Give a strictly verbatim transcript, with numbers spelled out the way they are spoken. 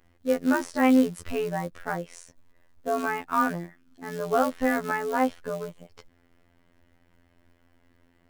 Yet must I needs pay thy price, though my honour and the welfare of my life go with it.